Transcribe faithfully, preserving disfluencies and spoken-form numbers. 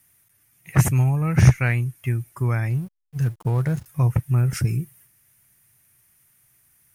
A smaller shrine to Guanyin, the goddess of mercy.